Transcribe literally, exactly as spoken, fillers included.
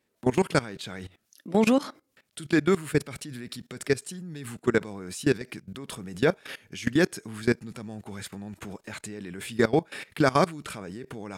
Bonjour Clara Etchari. Bonjour. Toutes les deux, vous faites partie de l'équipe podcasting, mais vous collaborez aussi avec d'autres médias. Juliette, vous êtes notamment correspondante pour R T L et Le Figaro. Clara, vous travaillez pour la